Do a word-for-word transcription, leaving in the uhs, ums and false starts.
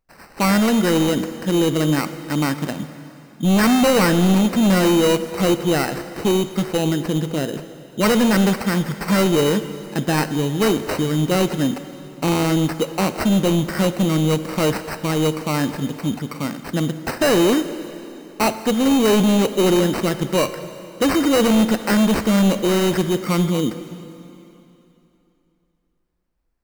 Final ingredient to leveling up our marketing. Number one, you need to know your K P Is, key performance indicators. What are the numbers trying to tell you about your reach, your engagement, and the action being taken on your posts by your clients and potential clients? Number two, actively reading your audience like a book. This is where we need to understand the areas of your content